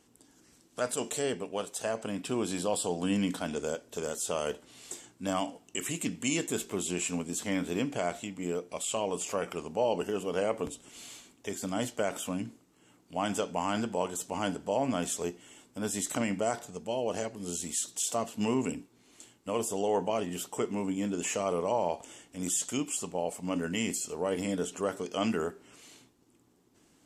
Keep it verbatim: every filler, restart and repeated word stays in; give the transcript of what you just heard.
That's okay, but what's happening too is he's also leaning kind of that to that side. Now, if he could be at this position with his hands at impact, he'd be a, a solid striker of the ball. But here's what happens. Takes a nice backswing, winds up behind the ball, gets behind the ball nicely. And as he's coming back to the ball, what happens is he stops moving. Notice the lower body just quit moving into the shot at all. And he scoops the ball from underneath. So the right hand is directly under